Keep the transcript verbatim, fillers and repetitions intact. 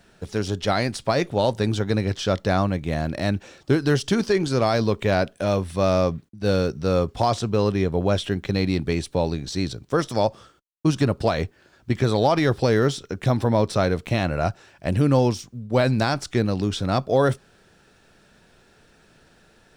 If there's a giant spike, well, things are going to get shut down again. And there, there's two things that I look at of uh, the the possibility of a Western Canadian Baseball League season. First of all, who's going to play? Because a lot of your players come from outside of Canada, and who knows when that's going to loosen up, or if